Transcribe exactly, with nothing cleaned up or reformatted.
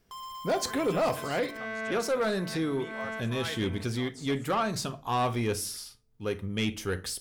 That's good enough, right? You also run into an issue because you you're drawing some obvious like matrix